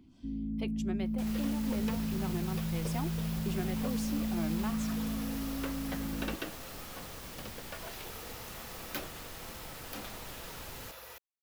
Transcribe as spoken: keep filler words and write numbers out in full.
Fait que je me mettais énormément, énormément de pression et je me mettais aussi un masque.